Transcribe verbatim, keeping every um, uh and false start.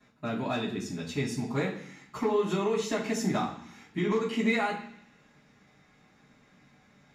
라고 알려져 있습니다. 체인스모커의 클로저로 시작했습니다. 빌보드 키드의 아...